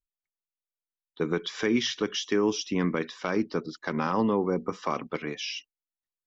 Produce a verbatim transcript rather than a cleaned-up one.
Der wurdt feestlik stilstien by it feit dat it kanaal no wer befoarber is.